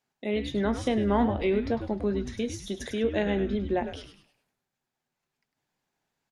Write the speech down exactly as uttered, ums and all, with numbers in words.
Elle est une ancienne membre et auteure-compositrice du trio R and B Blaque.